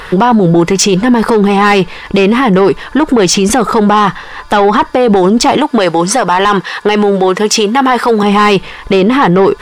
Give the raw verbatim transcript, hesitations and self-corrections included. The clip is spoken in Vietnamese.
ba mùng bốn tháng chín năm hai nghìn không trăm hai mươi hai đến Hà Nội lúc mười chín giờ không ba. Tàu H P bốn chạy lúc mười bốn giờ ba mươi lăm ngày mùng bốn tháng chín năm hai nghìn không trăm hai mươi hai đến Hà Nội